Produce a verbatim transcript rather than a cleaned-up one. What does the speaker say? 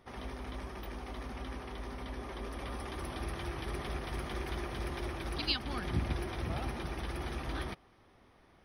Give me a horn.